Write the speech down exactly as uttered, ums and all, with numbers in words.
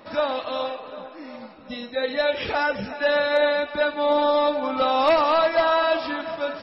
دیده خزده به مولایش